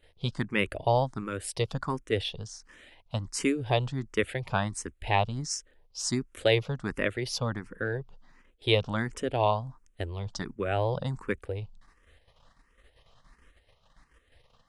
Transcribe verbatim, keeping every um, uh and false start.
He could make all the most difficult dishes, and two hundred different kinds of patties, soup flavored with every sort of herb. He had learnt it all, and learnt it well and quickly.